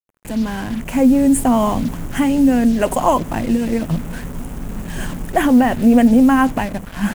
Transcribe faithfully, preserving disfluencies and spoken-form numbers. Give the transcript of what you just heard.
จะมาแค่ยื่นซองให้เงินแล้วก็ออกไปเลยอ่ะทำแบบนี้มันไม่มากไปหรอคะ